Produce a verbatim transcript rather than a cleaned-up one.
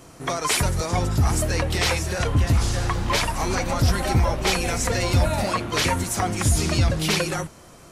But a sucker hoe, I stay gamed up. I like my drink and my weed, I stay on point. But every time you see me, I'm keyed. I